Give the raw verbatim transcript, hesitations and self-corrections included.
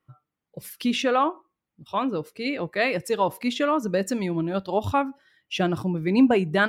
האופקי שלו, נכון? זה אופקי, אוקיי? הציר האופקי שלו, זה בעצם מיומנויות רוחב, שאנחנו מבינים בעידן